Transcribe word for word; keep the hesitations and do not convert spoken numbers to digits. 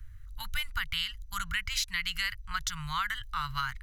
உபேன் பட்டேல் ஒரு பிரிட்டிஷ் நடிகர் மற்றும் மாடல் ஆவார்.